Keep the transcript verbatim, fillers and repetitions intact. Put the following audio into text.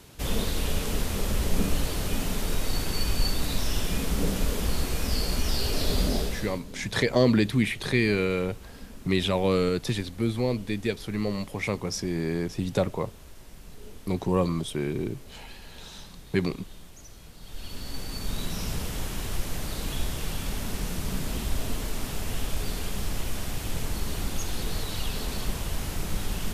Je suis, un, je suis très humble et tout, et je suis très... Euh, mais genre, euh, tu sais, j'ai besoin d'aider absolument mon prochain, quoi. C'est vital, quoi. Donc voilà, c'est... Mais bon...